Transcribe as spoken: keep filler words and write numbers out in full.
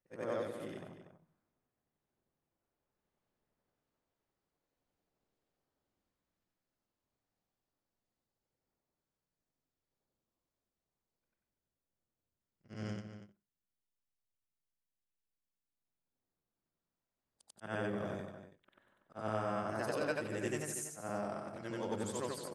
رأيك فيها؟ مم. ايوه ايوه. آه، انا عايز اقول لك ان لينكس آه من الاوبن سورس